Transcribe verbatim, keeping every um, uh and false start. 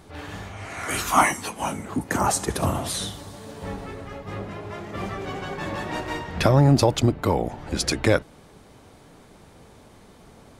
We find the one who cast it on us. Talion's ultimate goal is to get